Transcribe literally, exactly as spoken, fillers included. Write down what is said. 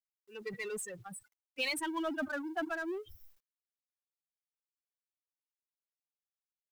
lo que te lo sepas. ¿Tienes alguna otra pregunta para mí?